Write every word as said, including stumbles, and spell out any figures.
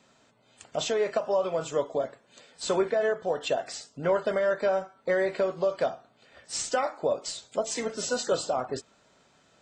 I'll show you a couple other ones real quick. So we've got airport checks. North America, area code lookup. Stock quotes. Let's see what the Cisco stock is.